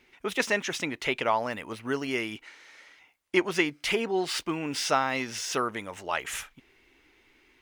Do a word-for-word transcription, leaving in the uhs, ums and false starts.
it was just interesting to take it all in. It was really a, it was a tablespoon size serving of life.